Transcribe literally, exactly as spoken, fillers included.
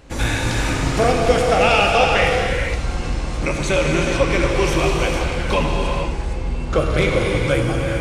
Pronto estará a tope. Profesor, nos dijo que lo puso a prueba. ¿Cómo? Conmigo, Damon.